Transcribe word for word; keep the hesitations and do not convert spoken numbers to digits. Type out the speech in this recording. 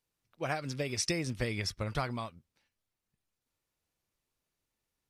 what happens in Vegas stays in Vegas, but I'm talking about